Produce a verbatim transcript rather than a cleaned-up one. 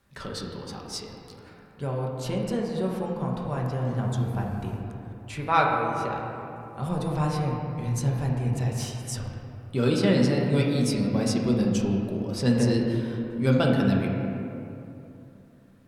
可是多少钱？有前一阵子就疯狂，突然间很想住饭店，去法国一下，然后就发现圆山饭店在其中。有一些人现在因为疫情的关系不能出国，甚至原本可能比